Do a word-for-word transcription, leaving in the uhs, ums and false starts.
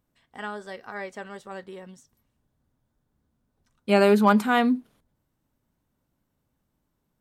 And I was like, all right, time to respond to D Ms. Yeah, there was one time